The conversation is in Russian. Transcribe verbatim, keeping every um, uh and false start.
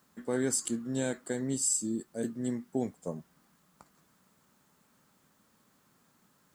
повестки дня Комиссии одним пунктом.